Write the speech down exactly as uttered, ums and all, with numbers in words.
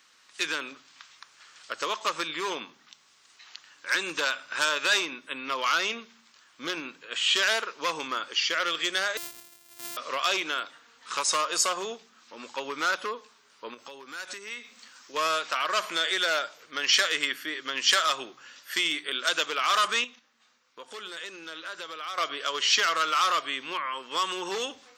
إذن أتوقف اليوم عند هذين النوعين من الشعر، وهما الشعر الغنائي رأينا خصائصه ومقوماته ومقوماته، وتعرفنا إلى منشأه في منشأه في الأدب العربي، وقلنا إن الأدب العربي أو الشعر العربي معظمه